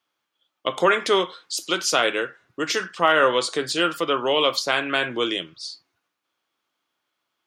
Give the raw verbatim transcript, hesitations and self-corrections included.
According to Splitsider, Richard Pryor was considered for the role of Sandman Williams.